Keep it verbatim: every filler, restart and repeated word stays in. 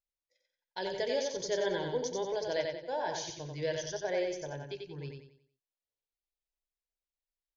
A l'interior es conserven alguns mobles de l'època, així com diversos aparells de l'antic molí.